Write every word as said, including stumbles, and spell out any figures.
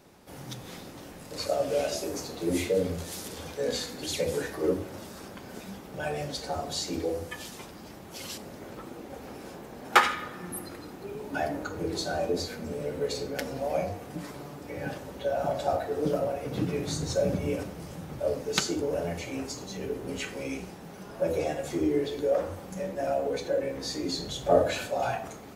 This august institution, this distinguished group. My name is Tom Siebel. I'm a computer scientist from the University of Illinois, and uh, I'll talk here because I want to introduce this idea of the Siebel Energy Institute, which we began a few years ago, and now we're starting to see some sparks fly.